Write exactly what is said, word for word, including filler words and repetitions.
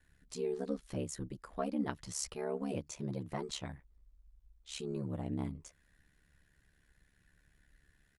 Dear little face would be quite enough to scare away a timid adventure. She knew what I meant.